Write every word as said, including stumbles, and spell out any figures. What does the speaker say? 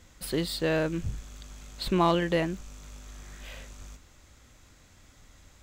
is um, smaller than.